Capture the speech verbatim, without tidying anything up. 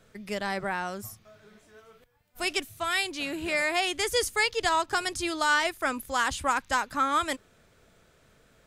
Good eyebrows. If we could find you here. Hey, this is Frankie Doll coming to you live from flash rock dot com. And